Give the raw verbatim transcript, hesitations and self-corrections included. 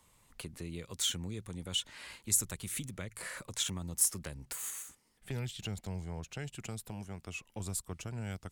kiedy je otrzymuję, ponieważ jest to taki feedback otrzymany od studentów. Finaliści często mówią o szczęściu, często mówią też o zaskoczeniu. Ja tak